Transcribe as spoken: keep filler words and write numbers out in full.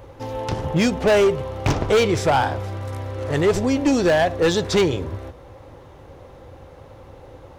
You played eighty-five. And if we do that as a team,